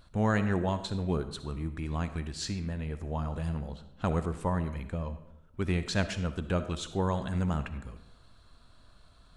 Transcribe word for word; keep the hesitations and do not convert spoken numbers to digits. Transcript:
Or in your walks in the woods will you be likely to see many of the wild animals, however far you may go, with the exception of the Douglas squirrel and the mountain goat.